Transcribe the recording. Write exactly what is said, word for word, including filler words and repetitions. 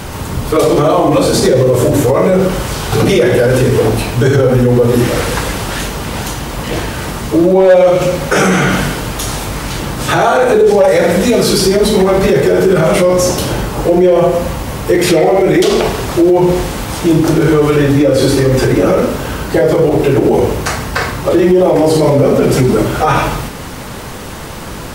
För att de här andra systemen fortfarande pekar till och behöver jobba vidare. Och här är det bara ett delsystem som har pekat till det här, så att om jag är klar med det och inte behöver det i delsystem tre här, kan jag ta bort det då. Det är ingen annan som använder det, tror jag. Ah.